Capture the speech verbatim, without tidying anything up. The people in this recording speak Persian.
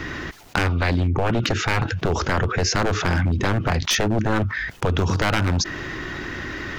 اولین باری که فرق دختر و پسر رو فهمیدم بچه بودم، با دختر همسایه